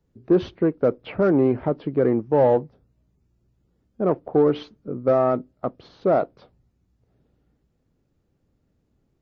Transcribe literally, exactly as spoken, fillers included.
district attorney had to get involved, and of course that upset